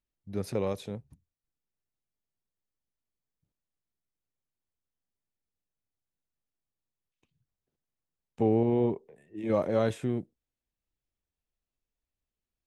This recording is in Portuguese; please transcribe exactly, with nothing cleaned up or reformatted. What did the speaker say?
Do Ancelotti, né? Pô, eu, eu acho.